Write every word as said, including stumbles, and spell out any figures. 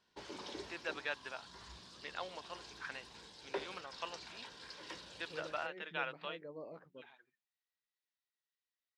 تبدا بجد بقى من اول ما تخلص امتحانات، من اليوم اللي هتخلص فيه تبدا بقى ترجع للدايت.